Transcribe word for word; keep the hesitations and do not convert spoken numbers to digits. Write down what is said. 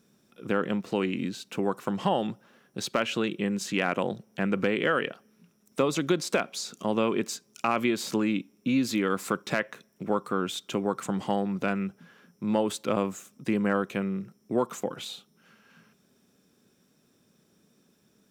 their employees to work from home, especially in Seattle and the Bay Area. Those are good steps, although it's obviously easier for tech workers to work from home than most of the American workforce.